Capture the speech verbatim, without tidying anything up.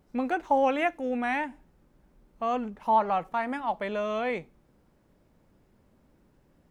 มึงก็โทรเรียกกูไหมเออถอดหลอดไฟแม่งออกไปเลย